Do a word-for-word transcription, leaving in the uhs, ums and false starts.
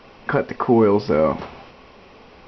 cut the coils out.